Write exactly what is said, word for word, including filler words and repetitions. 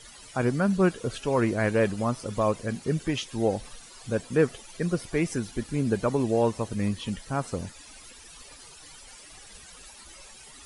I remembered a story I read once about an impish dwarf that lived in the spaces between the double walls of an ancient castle.